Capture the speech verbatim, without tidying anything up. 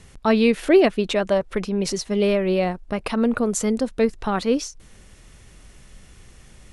Are you free of each other, pretty Missus Valeria, by common consent of both parties?